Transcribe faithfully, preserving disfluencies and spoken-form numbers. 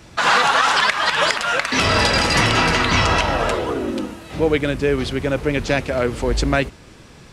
What we're going to do is we're going to bring a jacket over for you to make